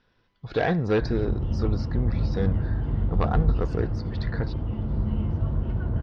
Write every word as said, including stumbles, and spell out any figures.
Auf der einen Seite soll es gemütlich sein, aber andererseits möchte Katja